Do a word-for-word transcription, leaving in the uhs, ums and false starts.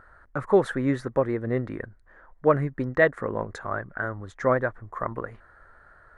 Of course, we used the body of an Indian, one who'd been dead for a long time and was dried up and crumbly.